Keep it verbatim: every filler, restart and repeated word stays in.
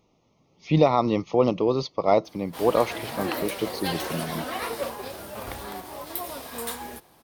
Viele haben die empfohlene Dosis bereits mit dem Brotaufstrich beim Frühstück zu sich genommen.